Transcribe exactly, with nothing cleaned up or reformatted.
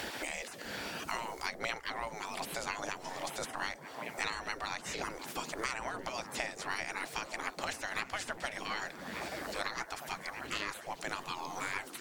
guys. Um, like, me, I grew up with my little sister. I only got one little sister, right? And I remember, like, she got me fucking mad, and we were both kids, right? And I fucking, I pushed her, and I pushed her pretty hard. Dude, I got the fucking ass whooping up alive